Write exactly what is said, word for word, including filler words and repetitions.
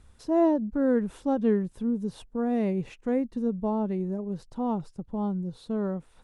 Sad bird fluttered through the spray straight to the body that was tossed upon the surf.